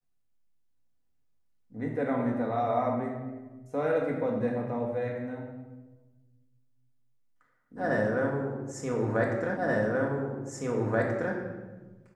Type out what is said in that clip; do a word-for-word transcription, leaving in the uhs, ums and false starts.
Literalmente ela abre. Só ela que pode derrotar o Vecna. É, ela é o. Sim, o Vectra. É, ela é o. Sim, o Vectra.